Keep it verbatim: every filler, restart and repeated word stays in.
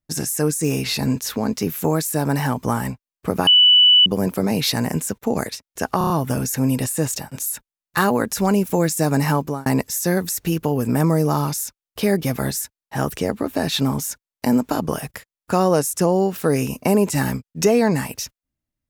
Association twenty-four seven helpline provides information and support to all those who need assistance. Our twenty-four seven helpline serves people with memory loss, caregivers, healthcare professionals, and the public. Call us toll-free anytime, day or night,